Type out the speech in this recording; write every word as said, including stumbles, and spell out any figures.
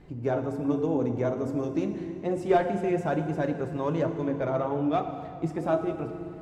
ग्यारह दशमलव दो और ग्यारह दशमलव तीन। एनसीईआरटी से ये सारी की सारी प्रश्नावली आपको मैं करा रहा हूँ। इसके साथ ही